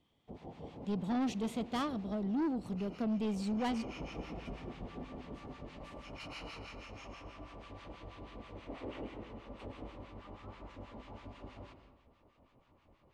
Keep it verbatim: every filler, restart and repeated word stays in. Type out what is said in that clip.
Les branches de cet arbre, lourdes comme des oiseaux,